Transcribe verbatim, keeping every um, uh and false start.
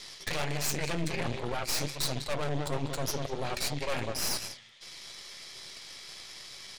Canes eren triangulars i presentaven conques ovulars grans.